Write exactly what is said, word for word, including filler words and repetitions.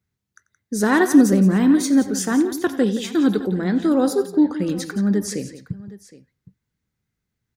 Зараз ми займаємося написанням стратегічного документу розвитку української медицини.